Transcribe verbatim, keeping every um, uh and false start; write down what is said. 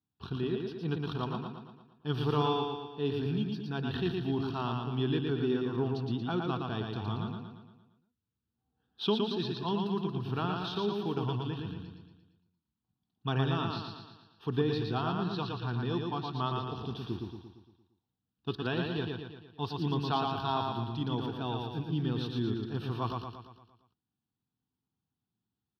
geleerd in het programma. En vooral even niet naar die gifboer gaan om je lippen weer rond die uitlaatpijp te hangen. Soms is het antwoord op een vraag zo voor de hand liggend. Maar helaas, voor deze dame zag ik haar mail pas maandagochtend vroeg. Dat krijg je als iemand zaterdagavond om tien over elf een e-mail stuurt en verwacht